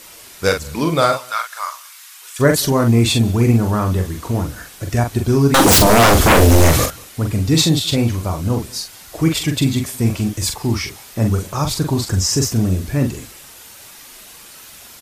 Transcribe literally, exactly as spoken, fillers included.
That's Blue Nile dot com. Threats to our nation waiting around every corner. Adaptability is more important than ever. When conditions change without notice, quick strategic thinking is crucial. And with obstacles consistently impending,